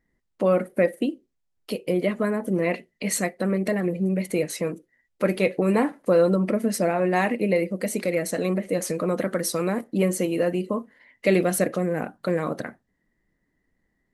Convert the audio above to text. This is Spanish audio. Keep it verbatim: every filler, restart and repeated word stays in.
por Fefi que ellas van a tener exactamente la misma investigación. Porque una fue donde un profesor a hablar y le dijo que si quería hacer la investigación con otra persona y enseguida dijo que lo iba a hacer con la, con la otra.